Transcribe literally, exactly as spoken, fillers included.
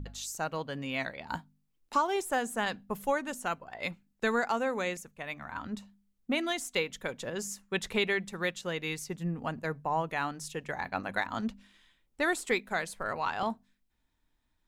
settled in the area. Polly says that before the subway, there were other ways of getting around, mainly stagecoaches, which catered to rich ladies who didn't want their ball gowns to drag on the ground. There were streetcars for a while.